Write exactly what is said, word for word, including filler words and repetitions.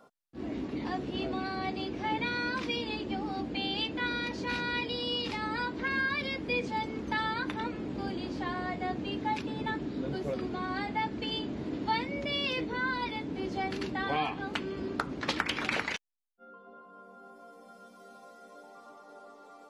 अभिमान घरावे योपेताशाली भारत जनता हम कुलशादपि कठिना कुसुमादपि वंदे भारत जनता हम।